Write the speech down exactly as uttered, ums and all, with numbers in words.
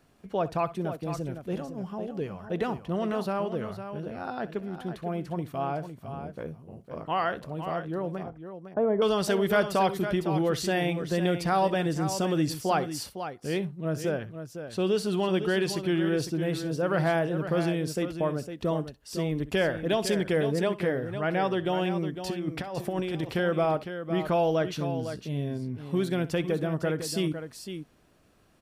People I talk to in Afghanistan, they don't know how old they are. They don't. No one knows how old they are. They're like, ah, I could be between twenty and twenty-five. Okay. All right, twenty-five-year-old man. Anyway, it goes on to say, we've had talks with people who are saying they know Taliban is in some of these flights. See what I say? So this is one of the greatest security risks the nation has ever had, and the President and the State Department don't seem to care. They don't seem to care. They don't care. Right now they're going to California to care about recall elections and who's going to take that Democratic seat.